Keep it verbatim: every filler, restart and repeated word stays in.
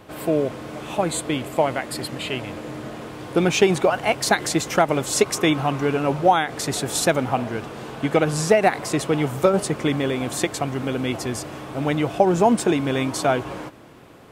for high-speed five-axis machining. The machine's got an x-axis travel of sixteen hundred and a y-axis of seven hundred. You've got a z-axis when you're vertically milling of six hundred millimetres, and when you're horizontally milling, so